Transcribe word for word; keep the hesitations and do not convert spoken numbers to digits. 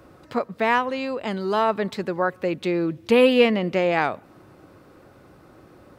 put value and love into the work they do day in and day out.